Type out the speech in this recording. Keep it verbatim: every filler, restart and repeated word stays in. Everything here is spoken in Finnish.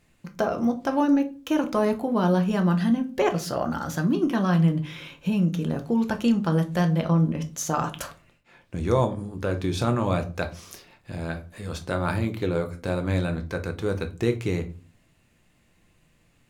Mutta, mutta voimme kertoa ja kuvailla hieman hänen persoonaansa. Minkälainen henkilö kultakimpalle tänne on nyt saatu? No joo, mun täytyy sanoa, että jos tämä henkilö, joka täällä meillä nyt tätä työtä tekee,